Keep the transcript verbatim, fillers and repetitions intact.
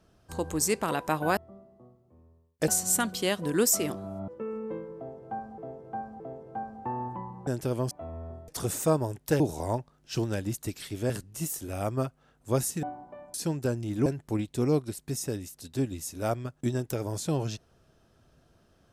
proposé par la paroisse Saint-Pierre de l'Océan. Intervention. Notre femme en tête au rang, journaliste, écrivain d'islam. Voici l'intervention d'Annie Lohan, politologue spécialiste de l'islam, une intervention enregistrée.